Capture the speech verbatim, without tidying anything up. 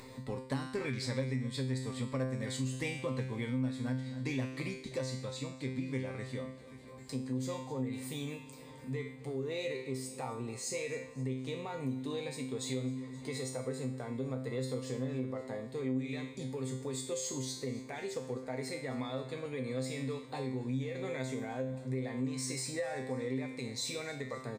Importante realizar las denuncias de extorsión para tener sustento ante el gobierno nacional de la crítica situación que vive la región. Incluso con el fin de poder establecer de qué magnitud es la situación que se está presentando en materia de extorsión en el departamento del Huila y por supuesto sustentar y soportar ese llamado que hemos venido haciendo al gobierno nacional de la necesidad de ponerle atención al departamento.